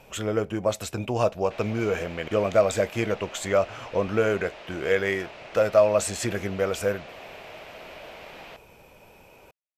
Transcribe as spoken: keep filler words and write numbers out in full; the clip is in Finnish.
Sillä löytyy vasta sitten tuhat vuotta myöhemmin, jolloin tällaisia kirjoituksia on löydetty. Eli taitaa olla siis siinäkin mielessä eri...